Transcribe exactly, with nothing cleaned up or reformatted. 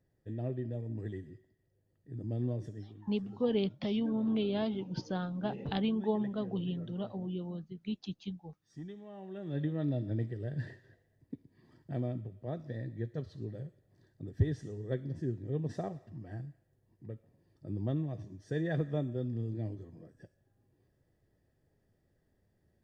நாடின muhilili nibwo Leta y'Ubumwe yaje gusanga ari ngombwa guhindura ubuyobozi bw'iki kigo சினிமாவுல நடிவா நான் நினைக்கல ஆனா இப்ப பார்த்தேன் கெட்டப்ஸ் கூட அந்த ஃபேஸ்ல ஒரு ரெக்னஸ் இருக்கு ரொம்ப சாஃப்ட் மேன் பட் அந்த மண் வாசம் சரியாக தான் இருந்ததுங்க அவங்க ராஜா